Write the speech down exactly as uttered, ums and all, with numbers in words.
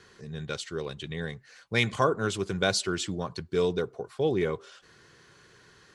in industrial engineering. Lane partners with investors who want to build their portfolio